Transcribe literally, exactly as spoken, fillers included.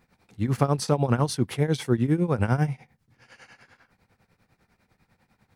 You found someone else who cares for you, and I...